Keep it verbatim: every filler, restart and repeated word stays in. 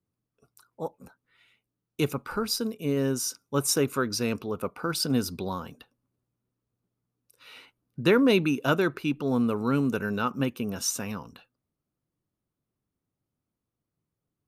Well, if a person is, let's say, for example, if a person is blind, there may be other people in the room that are not making a sound.